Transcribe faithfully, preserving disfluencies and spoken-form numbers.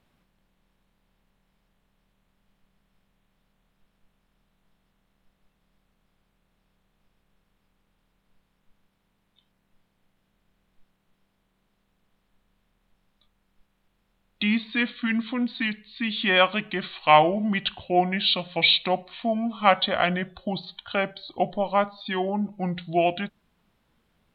Diese fünfundsiebzigjährige Frau mit chronischer Verstopfung hatte eine Brustkrebsoperation und wurde